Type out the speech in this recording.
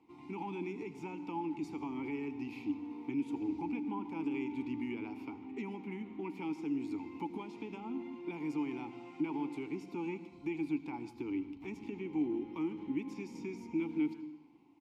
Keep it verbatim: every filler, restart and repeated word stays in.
Une randonnée exaltante qui sera un réel défi. Mais nous serons complètement encadrés du début à la fin. Et en plus, on le fait en s'amusant. Pourquoi je pédale? La raison est là. Une aventure historique, des résultats historiques. Inscrivez-vous au un huit six six neuf neuf